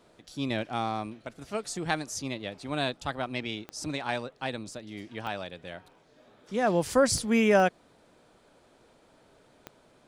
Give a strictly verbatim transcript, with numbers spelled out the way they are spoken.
the keynote, um, but for the folks who haven't seen it yet, do you want to talk about maybe some of the items that you, you highlighted there? Yeah, well, first we uh,